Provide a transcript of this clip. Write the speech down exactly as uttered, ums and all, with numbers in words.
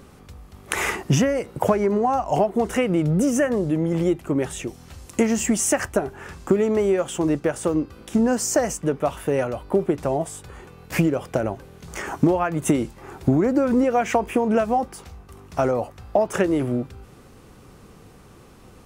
J'ai, croyez-moi, rencontré des dizaines de milliers de commerciaux. Et je suis certain que les meilleurs sont des personnes qui ne cessent de parfaire leurs compétences, puis leurs talents. Moralité, vous voulez devenir un champion de la vente? Alors, entraînez-vous